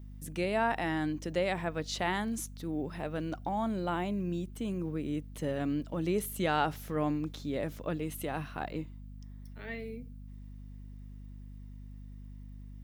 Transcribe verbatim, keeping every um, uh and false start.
It's Gea, and today I have a chance to have an online meeting with um, Olesya from Kiev. Olesya, hi. Hi.